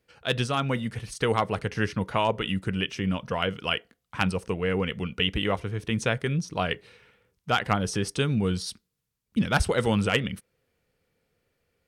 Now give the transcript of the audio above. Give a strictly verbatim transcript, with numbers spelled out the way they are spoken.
a design where you could still have like a traditional car, but you could literally not drive like hands off the wheel and it wouldn't beep at you after fifteen seconds. Like that kind of system was, you know, that's what everyone's aiming for.